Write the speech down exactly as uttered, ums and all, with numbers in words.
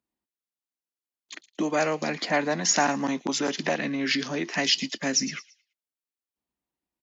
دو برابر کردن سرمایه‌گذاری در انرژی‌های تجدیدپذیر